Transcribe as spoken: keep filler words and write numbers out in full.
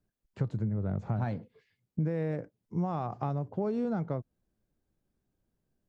共通点でございます。はい。はい、で、まあ、あのこういうなんか